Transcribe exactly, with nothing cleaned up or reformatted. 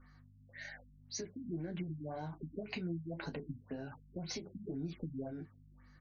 Ce sont des nodules noirs de quelques millimètres d'épaisseur, constitués au mycélium.